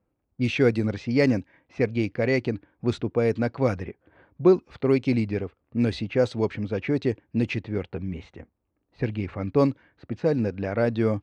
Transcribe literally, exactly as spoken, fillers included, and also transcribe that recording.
Еще один россиянин, Сергей Корякин, выступает на квадре. Был в тройке лидеров, но сейчас в общем зачете на четвертом месте. Сергей Фонтон, специально для радио